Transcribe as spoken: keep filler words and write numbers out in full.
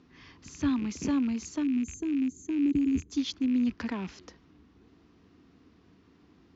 Самый-самый-самый-самый-самый реалистичный Minecraft.